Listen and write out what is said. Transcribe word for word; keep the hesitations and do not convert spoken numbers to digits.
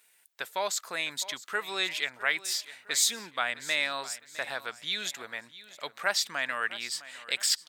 The false claims to privilege and rights assumed by males that have abused women, oppressed minorities, excluded